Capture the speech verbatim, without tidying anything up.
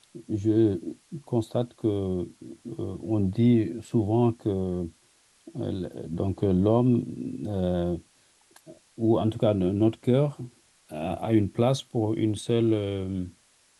Je constate que euh, on dit souvent que euh, donc l'homme euh, ou en tout cas no- notre cœur a a une place pour une seule euh,